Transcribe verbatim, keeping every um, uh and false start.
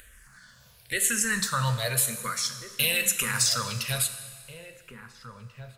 This is an internal medicine question, and it's gastrointestinal. And it's gastrointestinal.